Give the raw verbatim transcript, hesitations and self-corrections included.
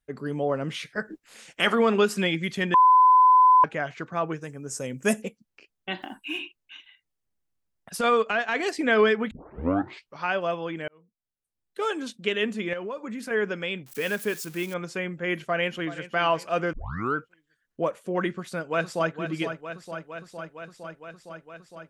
agree more. And I'm sure everyone listening, if you tune to the podcast, you're probably thinking the same thing. So I, I guess, you know, we high level, you know, go ahead and just get into, you know, what would you say are the main benefits of being on the same page financially as your spouse, other than what forty percent less likely to get less like less like less like less like less like less like